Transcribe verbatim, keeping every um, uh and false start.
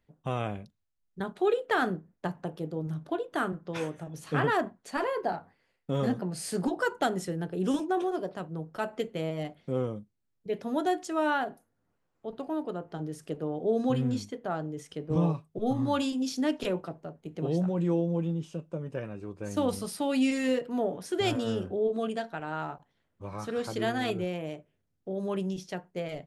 はい。ナポリタンだったけど、ナポリタンと多分サラ、サラダ、うん、なんかもうすごかったんですよね。なんかいろんなものが多分乗っかってて。うん、で、友達は男の子だったんですけど、大盛りにしうん。てたんですけど、うわ、う大ん。盛りにしなきゃよかったって言ってました。大盛り大盛りにしちゃったみたいな状態そうそう、に。そういう、もうすうでにん。大盛りだから、わそれをか知らないる。で大盛りにしちゃって、